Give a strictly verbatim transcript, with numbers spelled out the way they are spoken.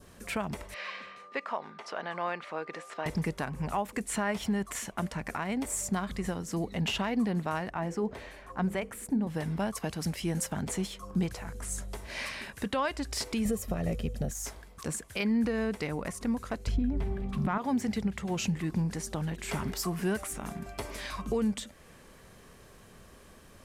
Trump. Willkommen zu einer neuen Folge des Zweiten Gedanken. Aufgezeichnet am Tag eins nach dieser so entscheidenden Wahl, also am sechsten November zweitausendvierundzwanzig mittags. Bedeutet dieses Wahlergebnis das Ende der U S-Demokratie? Warum sind die notorischen Lügen des Donald Trump so wirksam? Und